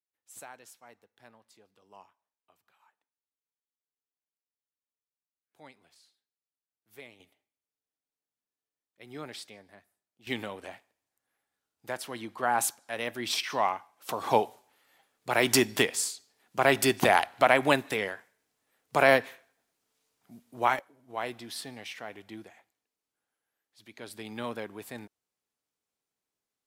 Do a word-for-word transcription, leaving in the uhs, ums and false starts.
satisfied the penalty of the law of God. Pointless, vain. And you understand that. You know that. That's why you grasp at every straw for hope. But I did this. But I did that. But I went there. But I... Why, why do sinners try to do that? It's because they know that within